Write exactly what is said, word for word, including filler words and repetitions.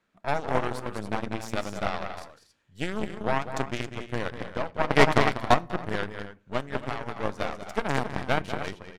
All orders within ninety-seven dollars. You want to be prepared. You don't want to get caught unprepared when your power goes out. It's going to happen eventually,